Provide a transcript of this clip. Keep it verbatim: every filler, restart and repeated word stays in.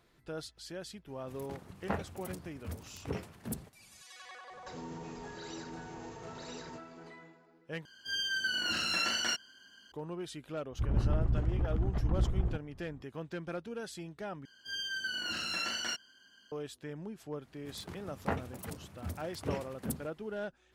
se ha situado en las cuarenta y dos. En... con nubes y claros que dejarán también algún chubasco intermitente, con temperaturas sin cambio oeste muy fuertes en la zona de costa. A esta hora la temperatura